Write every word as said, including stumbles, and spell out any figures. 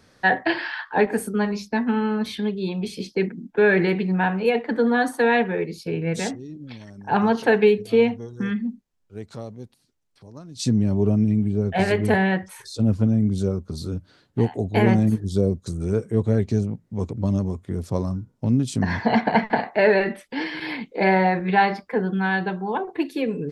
Arkasından işte "Hmm, şunu giymiş işte böyle bilmem ne. Ya kadınlar sever böyle şeyleri. Şey mi yani? Ama Peki tabii yani ki hı böyle hı, rekabet falan için mi ya? Buranın en güzel kızı, evet bir evet sınıfın en güzel kızı, yok okulun en evet. güzel kızı, yok herkes bak bana bakıyor falan. Onun için mi? Evet. Ee, birazcık kadınlarda bu var. Peki